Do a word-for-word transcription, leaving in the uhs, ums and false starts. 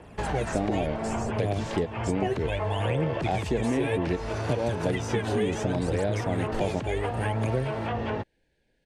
Étant euh, taquet, donc euh, a affirmé que Vitor Vice City et San Andreas en les trois ans.